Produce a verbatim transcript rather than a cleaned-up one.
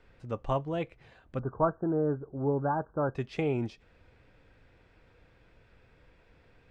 to the public. But the question is, will that start to change